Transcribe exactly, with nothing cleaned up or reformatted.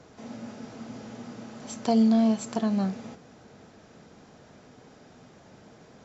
стальная страна